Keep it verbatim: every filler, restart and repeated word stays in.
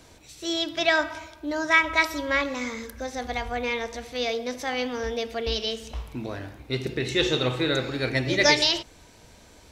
Sí, pero nos dan casi más las cosas para poner a los trofeos y no sabemos dónde poner ese. Bueno, este precioso trofeo de la República Argentina. Y con que es...